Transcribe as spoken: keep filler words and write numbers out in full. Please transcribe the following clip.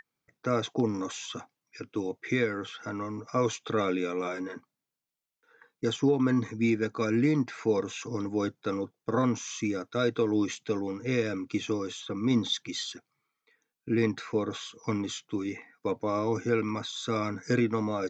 taas kunnossa. Ja tuo Pierce, hän on australialainen. Ja Suomen Viveka Lindfors on voittanut pronssia taitoluistelun E M-kisoissa Minskissä. Lindfors onnistui vapaa-ohjelmassaan erinomaisesti